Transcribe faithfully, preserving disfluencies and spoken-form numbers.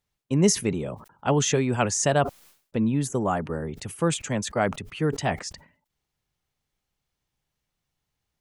In this video, I will show you how to set up and use the library to first transcribe to pure text